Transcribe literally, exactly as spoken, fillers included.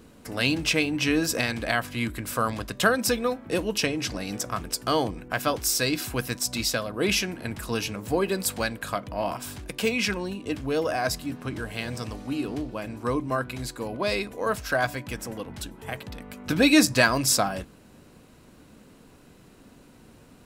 Lane changes, and after you confirm with the turn signal, it will change lanes on its own. I felt safe with its deceleration and collision avoidance when cut off. Occasionally, it will ask you to put your hands on the wheel when road markings go away or if traffic gets a little too hectic. The biggest downside